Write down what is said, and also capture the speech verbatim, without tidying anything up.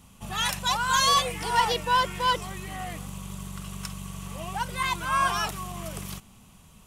Tak, pojď, pojď! Nevadí, pojď, pojď! Dobře, pojď!